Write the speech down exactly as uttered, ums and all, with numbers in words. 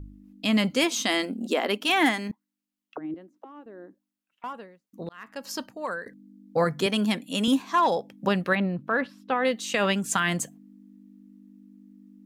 In addition, yet again, Brandon's father, father's lack of support or getting him any help when Brandon first started showing signs